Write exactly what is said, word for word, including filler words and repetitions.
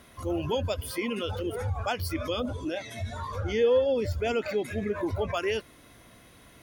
com um bom patrocínio, nós estamos participando, né? E eu espero que o público compareça.